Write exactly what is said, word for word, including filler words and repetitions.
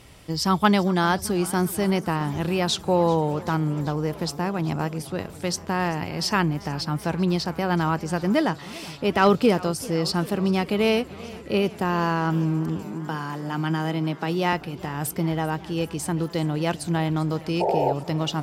San Juan eguna atzo izan zen eta herri askotan daude festak, baina badakizue festa esan eta San Fermin esatea dana bat izaten dela. Eta aurki datoz San Ferminak ere, eta ba, la manadaren epaiak eta azken erabakiek izan duten oihartzunaren ondotik, e, urtengo San